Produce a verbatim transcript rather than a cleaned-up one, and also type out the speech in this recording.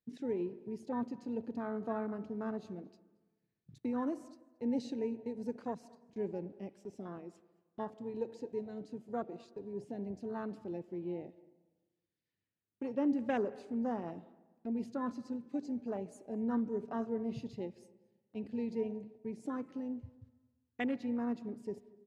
Three, we started to look at our environmental management. To be honest, initially it was a cost-driven exercise after we looked at the amount of rubbish that we were sending to landfill every year. But it then developed from there, and we started to put in place a number of other initiatives, including recycling, energy management systems,